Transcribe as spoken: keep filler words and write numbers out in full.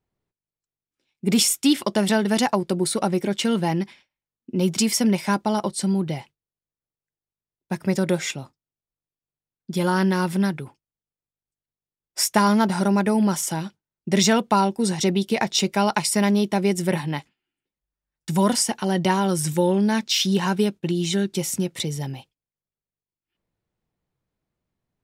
Když Steve otevřel dveře autobusu a vykročil ven, nejdřív jsem nechápala, o co mu jde. Pak mi to došlo. Dělá návnadu. Stál nad hromadou masa, držel pálku z hřebíky a čekal, až se na něj ta věc vrhne. Tvor se ale dál zvolna číhavě plížil těsně při zemi.